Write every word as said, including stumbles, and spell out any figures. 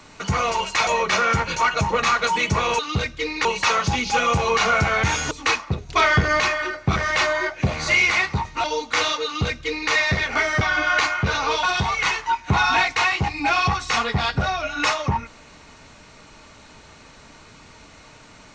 Clothes told her like a pornography pose. Looking closer, she showed her with the fur. She hit the floor, girl was looking at her. The whole next thing you know, shawty got no load.